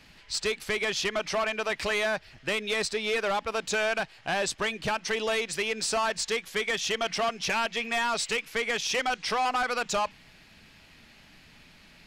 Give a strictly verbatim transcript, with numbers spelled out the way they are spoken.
Stick Figure, Shimmer Trot into the clear. Then Yesteryear, they're up to the turn. Uh, Spring Country leads the inside. Stick Figure, Shimmer Tron charging now. Stick Figure, Shimmer Tron over the top.